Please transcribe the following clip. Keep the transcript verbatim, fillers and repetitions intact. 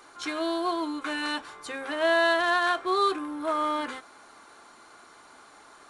Chuva, terrible water.